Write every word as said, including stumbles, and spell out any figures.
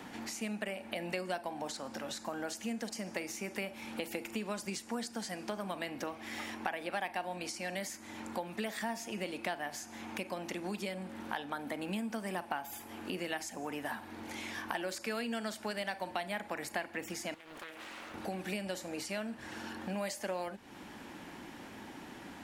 Siempre en deuda con vosotros, con los ciento ochenta y siete efectivos dispuestos en todo momento para llevar a cabo misiones complejas y delicadas que contribuyen al mantenimiento de la paz y de la seguridad. A los que hoy no nos pueden acompañar por estar precisamente cumpliendo su misión, nuestro